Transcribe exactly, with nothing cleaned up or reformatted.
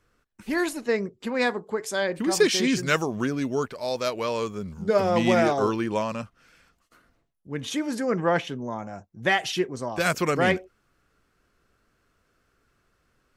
Here's the thing. Can we have a quick side Can we say she's never really worked all that well other than uh, immediate well, early Lana? When she was doing Russian Lana, that shit was awesome. That's what I right? mean.